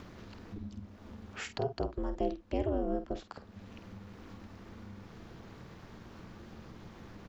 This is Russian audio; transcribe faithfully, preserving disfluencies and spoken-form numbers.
Что топ-модель, первый выпуск.